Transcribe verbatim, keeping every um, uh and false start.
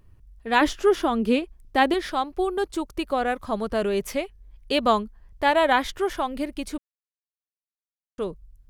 রাষ্ট্রসঙ্ঘে তাদের সম্পূর্ণ চুক্তি করার ক্ষমতা রয়েছে এবং তারা রাষ্ট্রসঙ্ঘের কিছু